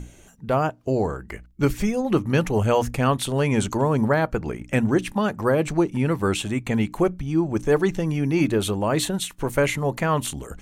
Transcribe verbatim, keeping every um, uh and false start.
dot org. The field of mental health counseling is growing rapidly, and Richmont Graduate University can equip you with everything you need as a licensed professional counselor.